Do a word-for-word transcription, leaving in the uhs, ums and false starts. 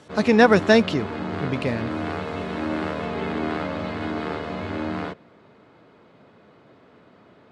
I can never thank you, he began.